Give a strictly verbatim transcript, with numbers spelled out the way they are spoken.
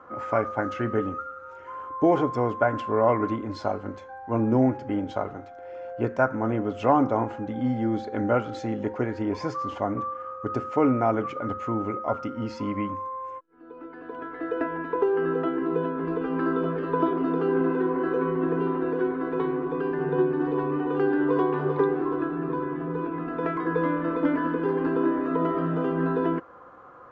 of five point three billion. Both of those banks were already insolvent, were known to be insolvent, yet that money was drawn down from the E U's Emergency Liquidity Assistance Fund with the full knowledge and approval of the E C B.